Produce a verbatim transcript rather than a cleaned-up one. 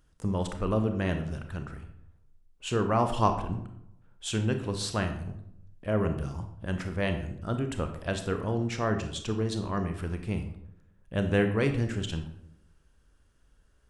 the most beloved man of that country. Sir Ralph Hopton, Sir Nicholas Slanning, Arundel, and Trevanion undertook as their own charges to raise an army for the king, and their great interest in